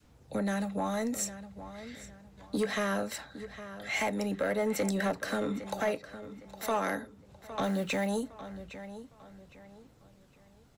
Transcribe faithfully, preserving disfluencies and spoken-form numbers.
or Nine of Wands, you have had many burdens and you have come quite far on your journey.